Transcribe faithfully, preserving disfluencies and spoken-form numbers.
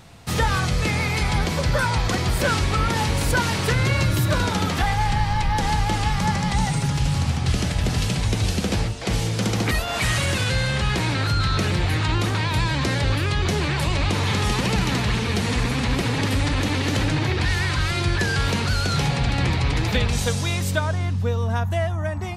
Things that we started will have their ending.